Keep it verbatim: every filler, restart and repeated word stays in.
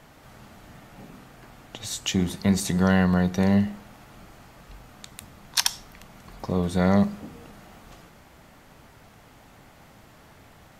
Just choose Instagram right there. Close out.